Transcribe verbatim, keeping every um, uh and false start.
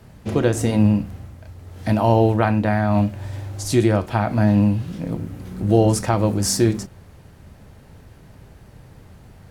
Put us in an old run-down studio apartment, walls covered with suits.